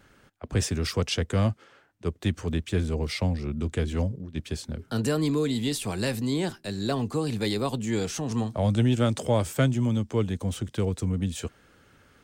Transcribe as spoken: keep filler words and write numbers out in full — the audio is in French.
Après, c'est le choix de chacun d'opter pour des pièces de rechange d'occasion ou des pièces neuves. Un dernier mot, Olivier, sur l'avenir. Là encore, il va y avoir du changement. Alors, en deux mille vingt-trois, fin du monopole des constructeurs automobiles sur